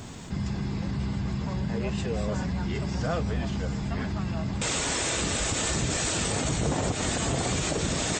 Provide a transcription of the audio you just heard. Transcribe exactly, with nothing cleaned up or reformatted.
Are you sure I wasn't? Yes, I'm very sure. Yeah.